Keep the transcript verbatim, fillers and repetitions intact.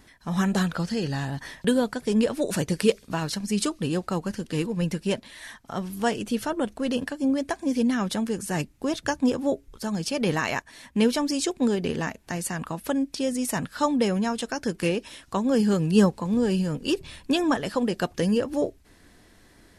Hoàn toàn có thể là đưa các cái nghĩa vụ phải thực hiện vào trong di chúc để yêu cầu các thừa kế của mình thực hiện. Vậy thì pháp luật quy định các cái nguyên tắc như thế nào trong việc giải quyết các nghĩa vụ do người chết để lại ạ? Nếu trong di chúc người để lại tài sản có phân chia di sản không đều nhau cho các thừa kế, có người hưởng nhiều, có người hưởng ít, nhưng mà lại không đề cập tới nghĩa vụ,